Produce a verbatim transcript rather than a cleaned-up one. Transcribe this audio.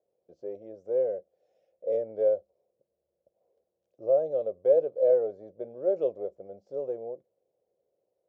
You see, he's there. And uh, lying on a bed of arrows, he's been riddled with them, and still they won't